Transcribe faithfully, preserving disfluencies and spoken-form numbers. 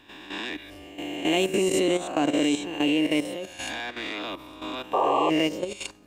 Life Insurance Corporation again red light, again red light.